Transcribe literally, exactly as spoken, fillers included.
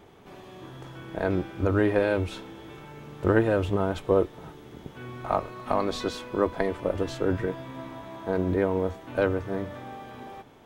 And the rehabs, the rehab's nice, but I, I, it's just real painful after surgery and dealing with everything.